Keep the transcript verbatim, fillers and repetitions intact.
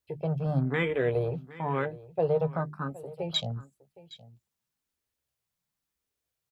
to convene regularly for political consultations.